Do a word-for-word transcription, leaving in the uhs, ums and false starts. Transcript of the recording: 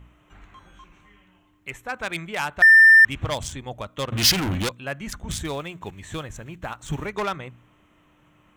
È stata rinviata di prossimo quattordici luglio la discussione in Commissione Sanità sul regolamento